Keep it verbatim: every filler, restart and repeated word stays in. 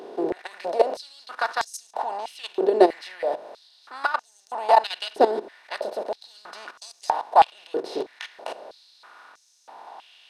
ogige ntụrụndụ kachasị ukwuu n'isi obodo Naịjirịa. Mma gburugburu ya na-adọta ọtụtụ puku ndị ọbịa kwa ụbọchị.